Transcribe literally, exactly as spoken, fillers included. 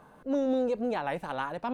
มึงมึงมึงอย่าไร้สาระได้ปะ